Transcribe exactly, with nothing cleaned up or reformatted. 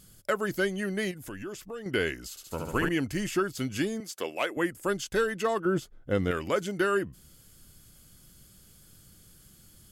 Everything you need for your spring days, from premium t-shirts and jeans to lightweight French terry joggers and their legendary